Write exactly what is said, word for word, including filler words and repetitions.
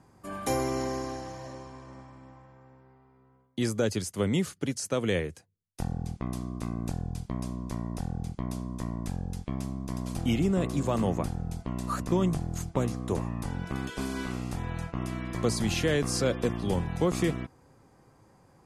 Издательство «Миф» представляет. Ирина Иванова. «Хтонь в пальто». Посвящается Этлон Кофе